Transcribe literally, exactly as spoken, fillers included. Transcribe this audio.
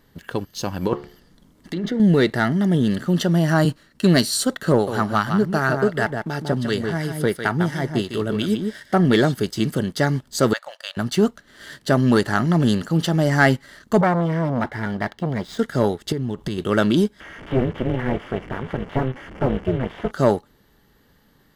không trăm hai mươi mốt. Tính chung mười tháng năm hai nghìn không trăm hai mươi hai, kim ngạch xuất khẩu hàng hóa nước ta ước đạt ba trăm mười hai phẩy tám mươi hai tỷ đô la Mỹ, tăng mười lăm phẩy chín phần trăm so với cùng kỳ năm trước. Trong mười tháng năm hai nghìn không trăm hai mươi hai, có ba mươi hai mặt hàng đạt kim ngạch xuất khẩu trên một tỷ đô la Mỹ, chiếm chín mươi hai phẩy tám phần trăm tổng kim ngạch xuất khẩu.